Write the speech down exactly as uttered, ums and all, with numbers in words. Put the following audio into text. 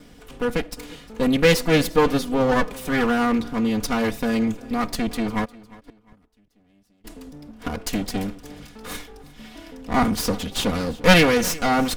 Perfect. Then you basically just build this wool up three around on the entire thing. Not too, too hard. Not too, too. I'm such a child. Anyways, uh, I'm just